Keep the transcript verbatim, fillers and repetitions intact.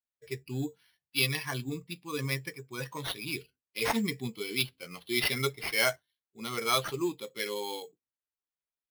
que tú tienes algún tipo de meta que puedes conseguir. Ese es mi punto de vista. No estoy diciendo que sea una verdad absoluta, pero